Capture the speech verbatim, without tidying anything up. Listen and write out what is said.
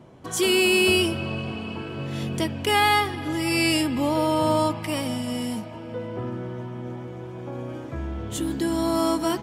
Ті, таке глибоке, чудове.